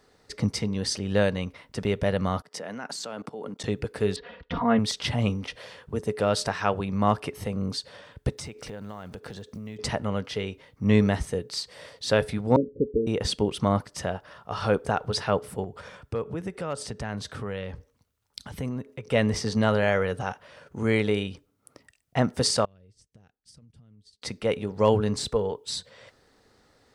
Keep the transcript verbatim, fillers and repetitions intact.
continuously learning to be a better marketer. And that's so important too, because times change with regards to how we market things, particularly online, because of new technology, new methods. So if you want to be a sports marketer, I hope that was helpful. But with regards to Dan's career, I think, again, this is another area that really emphasized that sometimes to get your role in sports,